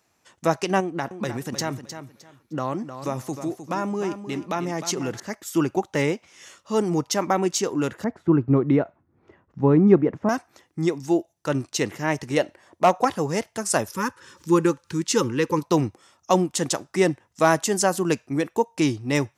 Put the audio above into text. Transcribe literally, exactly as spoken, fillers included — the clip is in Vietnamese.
và kỹ năng đạt bảy mươi phần trăm, đón và phục vụ ba mươi đến ba mươi hai triệu lượt khách du lịch quốc tế, hơn một trăm ba mươi triệu lượt khách du lịch nội địa. Với nhiều biện pháp, nhiệm vụ cần triển khai thực hiện, bao quát hầu hết các giải pháp vừa được Thứ trưởng Lê Quang Tùng, ông Trần Trọng Kiên và chuyên gia du lịch Nguyễn Quốc Kỳ nêu.